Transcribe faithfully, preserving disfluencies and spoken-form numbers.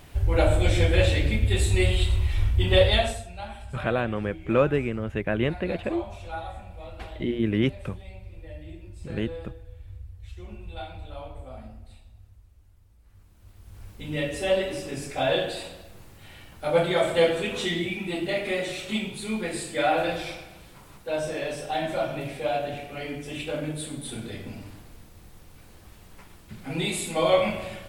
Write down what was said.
Oder frische Wäsche gibt es nicht. In der ersten Nacht. Ojalá no me explote, que no se caliente, ¿cachai? Y listo. Listo. Stundenlang laut weint. In der Zelle ist es kalt, aber die auf der Pritsche liegende Decke stinkt so bestialisch, dass er es einfach nicht fertig bringt, sich damit zuzudecken. Am nächsten Morgen